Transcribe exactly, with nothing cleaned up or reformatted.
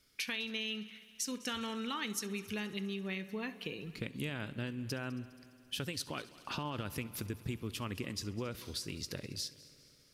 training. It's all done online, so we've learnt a new way of working. Okay, yeah, and um, which I think is quite hard, I think, for the people trying to get into the workforce these days.